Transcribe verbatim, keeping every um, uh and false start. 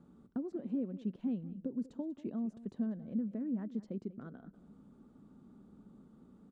I was not here when she came, but was told she asked for Turner in a very agitated manner.